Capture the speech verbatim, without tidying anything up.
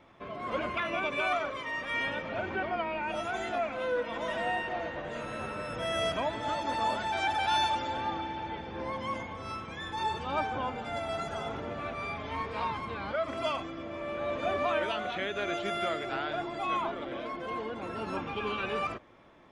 كده مش هيقدر يشده يا جدعان.